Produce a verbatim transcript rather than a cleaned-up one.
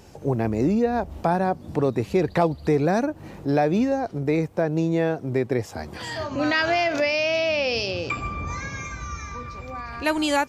Una medida para proteger, cautelar la vida de esta niña de tres años. ¡Una bebé! La unidad